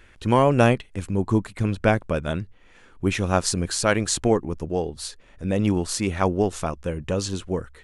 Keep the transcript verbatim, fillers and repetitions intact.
Tomorrow night, if Mokuki comes back by then, we shall have some exciting sport with the wolves, and then you will see how Wolf out there does his work.